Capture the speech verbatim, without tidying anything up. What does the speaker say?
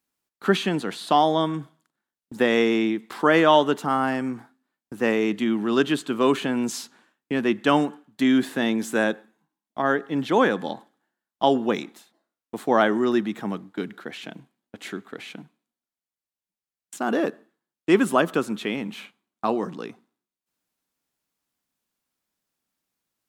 Christians are solemn, they pray all the time, they do religious devotions, you know, they don't do things that are enjoyable. I'll wait before I really become a good Christian, a true Christian. That's not it. David's life doesn't change outwardly.